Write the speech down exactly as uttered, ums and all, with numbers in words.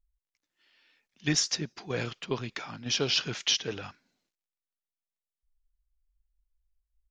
Liste puerto-ricanischer Schriftsteller